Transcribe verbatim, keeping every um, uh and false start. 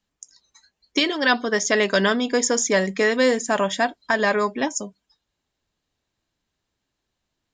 Tiene un gran potencial económico y social que debe desarrollar a largo plazo.